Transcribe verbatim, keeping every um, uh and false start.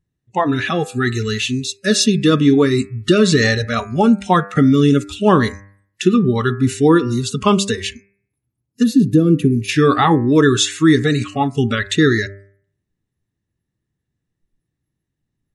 Department of Health regulations, S C W A does add about one part per million of chlorine to the water before it leaves the pump station. This is done to ensure our water is free of any harmful bacteria